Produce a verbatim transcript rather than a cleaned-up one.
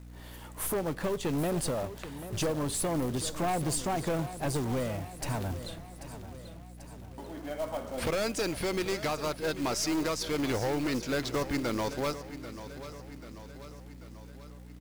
Former coach and mentor Jomo Sono described the striker as a rare talent. Friends and family gathered at Masinga's family home in Klerksdorp in the northwest.